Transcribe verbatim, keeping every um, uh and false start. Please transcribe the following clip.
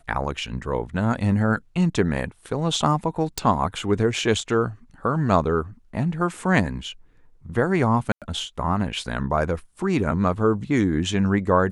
Alexandrovna, in her intimate philosophical talks with her sister, her mother, and her friends, very often astonished them by the freedom of her views in regard